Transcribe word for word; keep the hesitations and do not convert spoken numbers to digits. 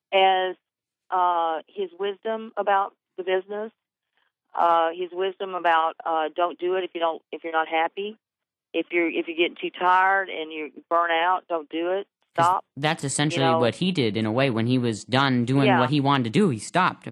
as uh, his wisdom about the business, uh, his wisdom about uh, don't do it if you don't if you're not happy. If you're if you're getting too tired and you burn out, don't do it. Stop. That's essentially you know, what he did in a way. When he was done doing yeah. what he wanted to do, he stopped.